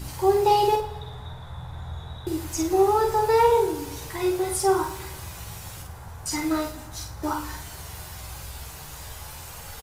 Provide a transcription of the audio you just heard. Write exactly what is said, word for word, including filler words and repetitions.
混んでいる邪魔を唱えるのを控えましょう。じゃないときっと